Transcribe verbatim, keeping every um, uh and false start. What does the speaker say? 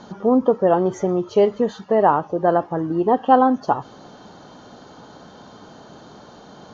Un punto per ogni semicerchio superato dalla pallina che ha lanciato.